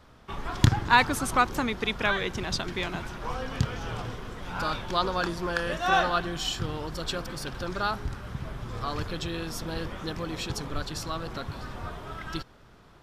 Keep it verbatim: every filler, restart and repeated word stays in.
A ako sa s chlapcami pripravujete na šampionát? Tak plánovali sme trénovať už od začiatku septembra, ale keďže sme neboli všetci v Bratislave, tak